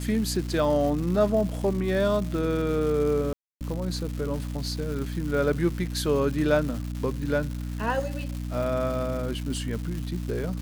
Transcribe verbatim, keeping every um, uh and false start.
film, c'était en avant-première de... Comment il s'appelle en français? Le film, la, la biopic sur Dylan, Bob Dylan. Ah oui, oui. Euh, je me souviens plus du titre d'ailleurs.